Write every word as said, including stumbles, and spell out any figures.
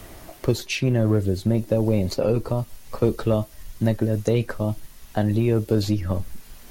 Pushchina rivers make their way into Oka, Kokla, Negladeyka and Lyubozhiha.